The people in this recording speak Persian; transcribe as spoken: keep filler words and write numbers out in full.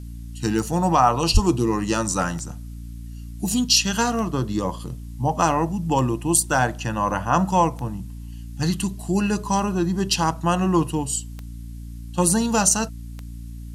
تلفن رو برداشت و به دلورگن زنگ زد. گفت این چه قرار دادی آخه؟ ما قرار بود با لوتوس در کنار هم کار کنیم، ولی تو کل کار رو دادی به چپمن و لوتوس. تازه این وسط